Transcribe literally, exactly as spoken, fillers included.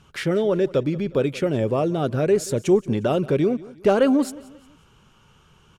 ક્ષણો અને તબીબી પરીક્ષણ અહેવાલના આધારે સચોટ નિદાન કર્યું ત્યારે હું